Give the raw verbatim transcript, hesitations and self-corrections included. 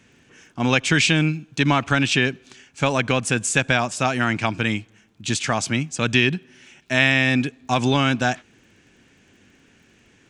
I'm an electrician, did my apprenticeship, felt like God said, step out, start your own company, just trust me. So I did. And I've learned that